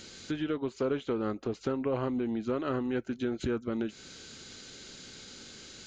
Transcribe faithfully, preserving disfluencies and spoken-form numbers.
خروجی را گسترش دادند تا سن را هم به میزان اهمیت جنسیت و نژاد